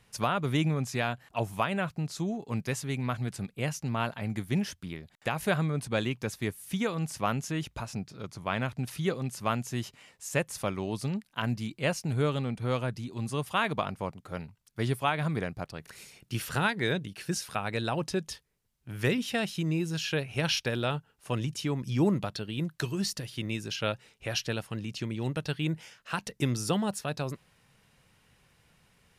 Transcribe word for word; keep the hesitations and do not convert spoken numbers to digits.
Zwar bewegen wir uns ja auf Weihnachten zu und deswegen machen wir zum ersten Mal ein Gewinnspiel. Dafür haben wir uns überlegt, dass wir vierundzwanzig, passend äh, zu Weihnachten, vierundzwanzig Sets verlosen an die ersten Hörerinnen und Hörer, die unsere Frage beantworten können. Welche Frage haben wir denn, Patrick? Die Frage, die Quizfrage lautet: Welcher chinesische Hersteller von Lithium-Ionen-Batterien, größter chinesischer Hersteller von Lithium-Ionen-Batterien, hat im Sommer zweitausend